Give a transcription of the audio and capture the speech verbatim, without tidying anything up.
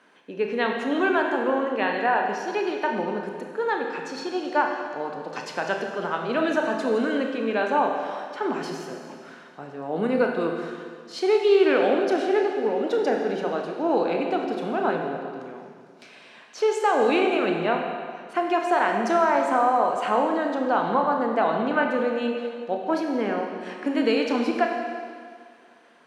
이게 그냥 국물만 딱 들어오는 게 아니라 그 시래기를 딱 먹으면 그 뜨끈함이 같이 시래기가 어 너도 같이 가자 뜨끈함 이러면서 같이 오는 느낌이라서 참 맛있어요. 맞아요. 어머니가 또 시래기를 엄청 시래기국을 엄청 잘 끓이셔가지고 아기 때부터 정말 많이 먹었거든요. 칠삼오일 님은요. 삼겹살 안 좋아해서 사, 오 년 정도 안 먹었는데 언니 말 들으니 먹고 싶네요. 근데 내일 점심까지